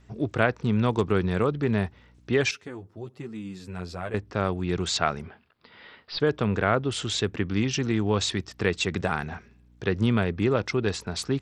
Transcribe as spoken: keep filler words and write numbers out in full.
u pratnji mnogobrojne rodbine pješke uputili iz Nazareta u Jerusalim. Svetom gradu su se približili u osvit trećeg dana. Pred njima je bila čudesna slika